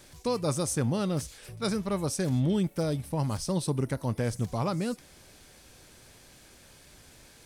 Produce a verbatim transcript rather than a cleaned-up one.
todas as semanas, trazendo para você muita informação sobre o que acontece no parlamento.